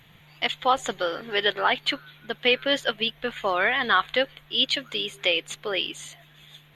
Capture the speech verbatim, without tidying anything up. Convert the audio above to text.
If possible, we would like to the papers a week before and after each of these dates, please.